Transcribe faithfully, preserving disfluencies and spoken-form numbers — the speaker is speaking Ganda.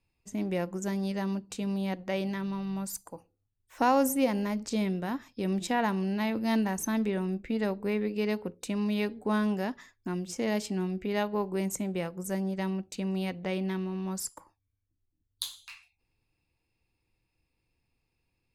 Simbi aguzanyira mu ttiimu ya Dynamo Moscow. Fauzia Najemba ye mukyala Munnayuganda asambira omupiira ogw'ebigere ku ttiimu y'eggwanga nga mu kiseera kino omupiira gwe ogw'ensimbi aguzanyira mu ttiimu ya Dynamo Moscow.